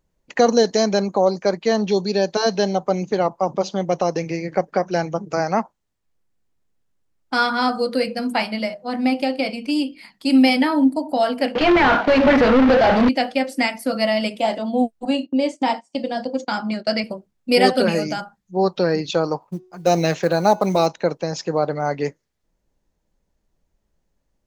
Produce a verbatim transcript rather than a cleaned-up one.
कर लेते हैं देन कॉल करके, एंड जो भी रहता है देन अपन फिर आप आपस में बता देंगे कि कब का प्लान बनता है ना। हाँ हाँ, वो तो एकदम फाइनल है। और मैं क्या कह रही थी कि मैं ना उनको कॉल करके मैं आपको एक बार जरूर बता दूंगी, ताकि आप स्नैक्स वगैरह लेके आ जाओ। मूवी में स्नैक्स के बिना तो कुछ काम नहीं होता, देखो मेरा वो तो तो है नहीं ही। होता। वो तो है ही, चलो। डन है फिर, है ना, अपन बात करते हैं इसके बारे में आगे।